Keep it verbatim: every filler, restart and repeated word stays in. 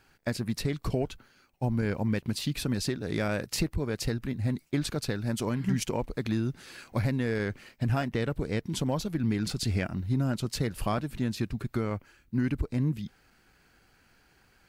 Altså, vi talte kort om, øh, om matematik, som jeg selv er. Jeg er tæt på at være talblind. Han elsker tal. Hans øjne lyste op af glæde. Og han, øh, han har en datter på atten, som også vil melde sig til hæren. Hende har han så talt fra det, fordi han siger, at du kan gøre nytte på anden vis.